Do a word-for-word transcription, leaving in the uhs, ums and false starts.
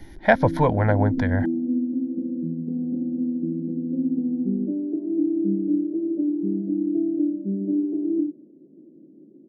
half a foot when I went there.